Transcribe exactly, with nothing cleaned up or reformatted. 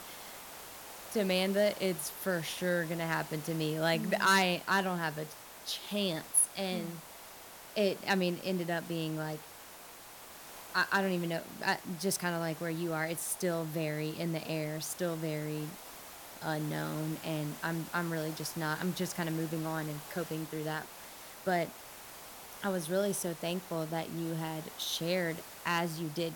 To Amanda, it's for sure gonna happen to me. Like mm-hmm. I, I don't have a chance, and mm-hmm. it. I mean, ended up being like. I, I don't even know. I, just kind of like where you are. It's still very in the air. Still very unknown, and I'm, I'm really just not. I'm just kind of moving on and coping through that. But I was really so thankful that you had shared as you did,